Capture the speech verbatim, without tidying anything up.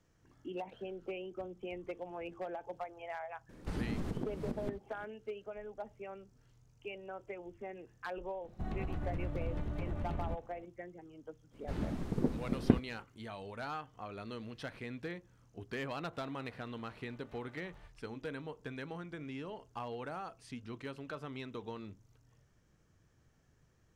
y la gente inconsciente, como dijo la compañera, ¿verdad? Sí. Gente pensante y con educación que no te usen algo prioritario que es el tapaboca del distanciamiento social, ¿verdad? Bueno, Sonia, y ahora, hablando de mucha gente, ustedes van a estar manejando más gente porque, según tenemos, tenemos entendido, ahora si yo quiero hacer un casamiento con